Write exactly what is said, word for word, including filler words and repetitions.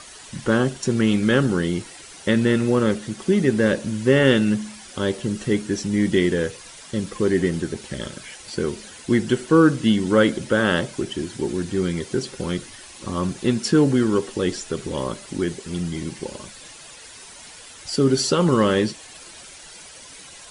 back to main memory, and then when I've completed that, then I can take this new data and put it into the cache. So we've deferred the write back, which is what we're doing at this point, um, until we replace the block with a new block. So to summarize,